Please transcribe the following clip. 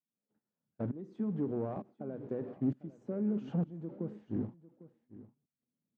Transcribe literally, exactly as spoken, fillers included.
La blessure du roi à la tête lui fit seule changer de coiffure.